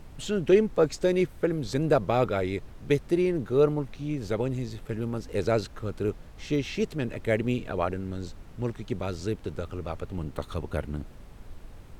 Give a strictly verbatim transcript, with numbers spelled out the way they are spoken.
أمۍ سٕنٛز دوٚیِم پٲکِستٲنۍ فِلم زِنٛدہ بھاگ آیہِ بہتٔریٖن غٲر مُلکی زبانہِ ہِنٛزِ فِلمہِ منٛز اعزاز خٲطرٕ شیٚیہِ شیٖتھ مٮ۪ن ایٚکیڈمی ایٚوارڈن منٛز مُلکٕکہِ باضٲبطہٕ دٲخلہٕ باپتھ منتخب کرنہٕ۔